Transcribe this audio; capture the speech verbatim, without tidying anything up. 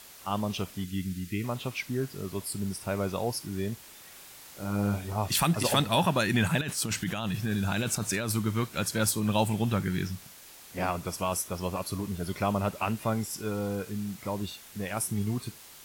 A-Mannschaft, die gegen die B-Mannschaft spielt, äh, so hat es zumindest teilweise ausgesehen. Äh, ja, ich fand, also ich fand auch, aber in den Highlights zum Beispiel gar nicht. Ne? In den Highlights hat es eher so gewirkt, als wäre es so ein Rauf und Runter gewesen. Ja, und das war's, das war's absolut nicht. Also klar, man hat anfangs, äh, in, glaube ich, in der ersten Minute